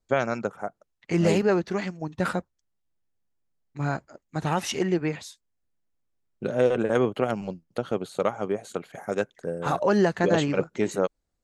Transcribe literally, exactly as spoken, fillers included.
فعلا عندك حق. ايوه. اللعيبه بتروح المنتخب، ما ما تعرفش ايه اللي بيحصل. لا، اللعيبه بتروح المنتخب الصراحه بيحصل في حاجات، آه، هقول لك انا مبتبقاش ليه بقى. مركزه.